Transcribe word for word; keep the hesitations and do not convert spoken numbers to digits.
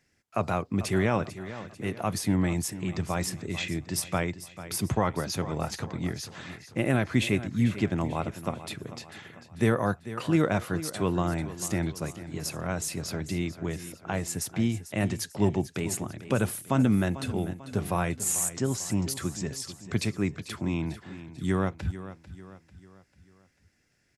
about materiality. It obviously remains a divisive issue despite some progress over the last couple of years. And I appreciate that you've given a lot of thought to it. There are clear efforts to align standards like E S R S, C S R D with I S S B and its global baseline. But a fundamental divide still seems to exist, particularly between Europe